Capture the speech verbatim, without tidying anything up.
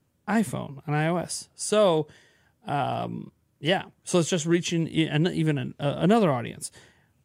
iPhone, on iOS. So, um, yeah. So it's just reaching an, even an, uh, another audience.